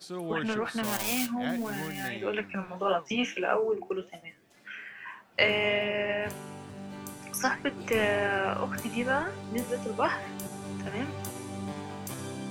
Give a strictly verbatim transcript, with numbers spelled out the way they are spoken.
واحنا رحنا معاهم وعايز اقول لك كان الموضوع لطيف في الاول وكله تمام. آه صاحبة آه اختي دي بقى نزلت البحر تمام